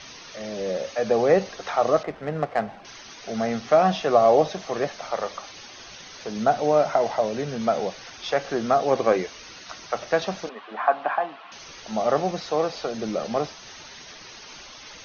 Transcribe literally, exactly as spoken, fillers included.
ادوات اتحركت من مكانها وما ينفعش العواصف والريح تحركها في المأوى او حوالين المأوى، شكل المأوى اتغير. فاكتشفوا ان في حد حي. اما قربوا بالصور بالاقمار